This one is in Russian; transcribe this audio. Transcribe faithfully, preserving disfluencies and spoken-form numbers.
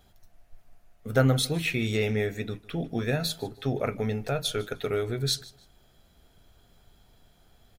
В данном случае я имею в виду ту увязку, ту аргументацию, которую вы высказали.